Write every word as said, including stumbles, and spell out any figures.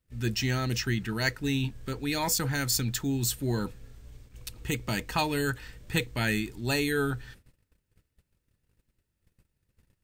the geometry directly, but we also have some tools for pick by color, pick by layer,